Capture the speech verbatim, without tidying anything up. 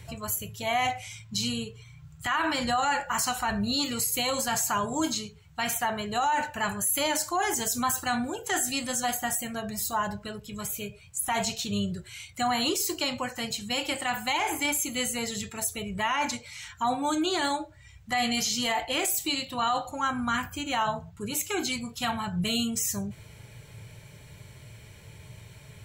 que você quer, de estar melhor a sua família, os seus, a saúde, vai estar melhor para você as coisas, mas para muitas vidas vai estar sendo abençoado pelo que você está adquirindo. Então é isso que é importante ver, que através desse desejo de prosperidade há uma união da energia espiritual com a material. Por isso que eu digo que é uma bênção.